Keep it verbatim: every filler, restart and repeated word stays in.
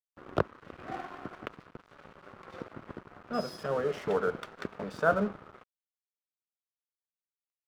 Oh, this tower is shorter. twenty-seven.